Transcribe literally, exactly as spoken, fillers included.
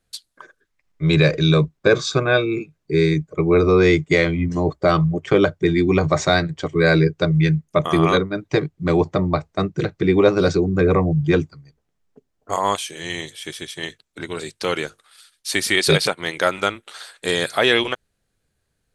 Mira, en lo personal, eh, recuerdo de que a mí me gustaban mucho las películas basadas en hechos reales también. Ah, Particularmente me gustan bastante las películas de la Segunda Guerra Mundial también. ah, sí, sí, sí, sí. Películas de historia. Sí, sí, esa- Sí. esas me encantan. Eh, ¿hay alguna